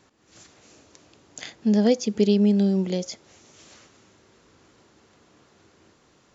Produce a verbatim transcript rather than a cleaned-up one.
давайте переименуем блядь